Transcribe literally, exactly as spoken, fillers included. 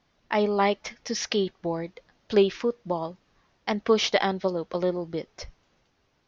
I liked to skateboard, play football, and push the envelope a little bit.